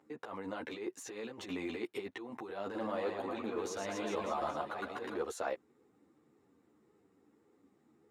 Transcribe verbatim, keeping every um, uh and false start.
തമിഴ്നാട്ടിലെ സേലം ജില്ലയിലെ ഏറ്റവും പുരാതനമായ കുടിൽ വ്യവസായങ്ങളിലൊന്നാണ് കൈത്തറി വ്യവസായം.